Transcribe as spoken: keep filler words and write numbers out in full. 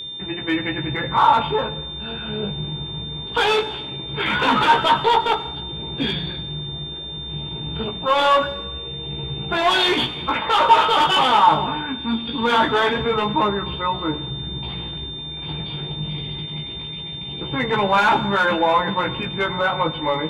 Ah, shit! Run! Billy! Just smack right into the fucking building. This ain't gonna last very long if I keep getting that much money.